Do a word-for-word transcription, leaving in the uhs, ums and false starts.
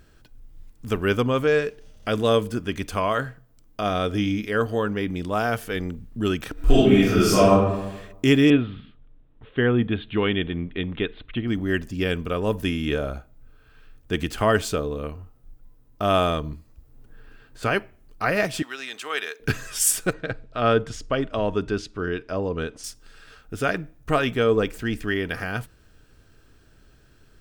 the rhythm of it. I loved the guitar. Uh, the air horn made me laugh and really pulled me into the song. It is fairly disjointed and, and gets particularly weird at the end, but I love the uh, the guitar solo. Um, so I I actually really enjoyed it, uh, despite all the disparate elements. So I'd probably go like three, three and a half.